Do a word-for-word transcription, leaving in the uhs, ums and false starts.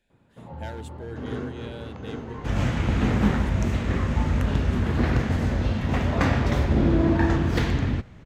Harrisburg area, neighborhood.